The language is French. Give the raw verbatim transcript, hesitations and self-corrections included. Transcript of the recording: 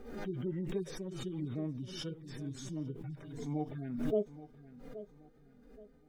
de deux nouvelles sensations de chaque leçon de Patrick Morgan.